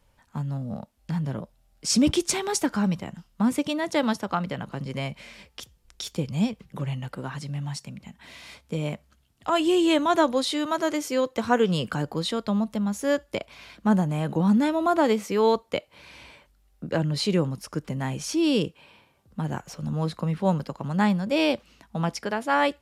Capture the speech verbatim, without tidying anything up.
あのなんだろう締め切っちゃいましたかみたいな、満席になっちゃいましたかみたいな感じでき来てね、ご連絡が初めましてみたいな。で、あ、いえいえ、まだ募集まだですよって、春に開校しようと思ってますって、まだねご案内もまだですよって、あの資料も作ってないし、まだその申し込みフォームとかもないのでお待ちくださいって